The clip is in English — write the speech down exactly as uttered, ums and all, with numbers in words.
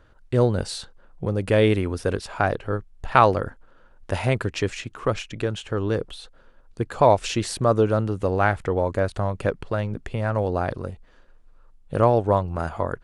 Illness, when the gaiety was at its height, her pallor, the handkerchief she crushed against her lips, the cough she smothered under the laughter while Gaston kept playing the piano lightly. It all wrung my heart.